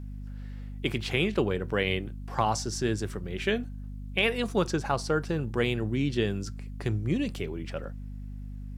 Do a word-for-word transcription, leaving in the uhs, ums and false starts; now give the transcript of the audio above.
It can change the way the brain processes information and influences how certain brain regions communicate with each other.